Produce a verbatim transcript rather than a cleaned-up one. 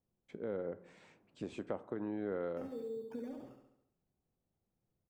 euh, qui est super connu. euh, Le color?